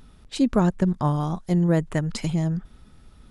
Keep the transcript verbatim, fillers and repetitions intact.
She brought them all and read them to him.